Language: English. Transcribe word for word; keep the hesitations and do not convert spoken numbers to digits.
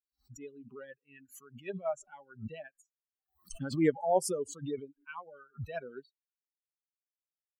daily bread, and forgive us our debts, as we have also forgiven our debtors.